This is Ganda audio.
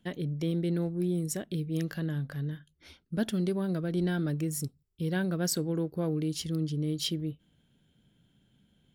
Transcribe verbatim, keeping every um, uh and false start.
eddembe n'obuyinza ebyenkanankana. Batondebwa nga balina amagezi era nga basobola okwawula ekirungi n'ekibi.